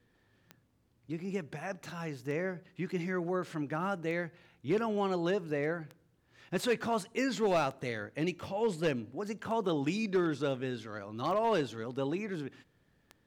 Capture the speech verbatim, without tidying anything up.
You can get baptized there. You can hear a word from God there. You don't want to live there. And so he calls Israel out there, and he calls them, what's he called? The leaders of Israel. Not all Israel, the leaders of